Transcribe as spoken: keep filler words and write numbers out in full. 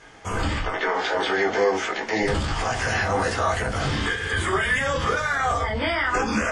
Radio times radio band, fucking idiot. What the hell am I talking about? It's radio bell! And now... And now...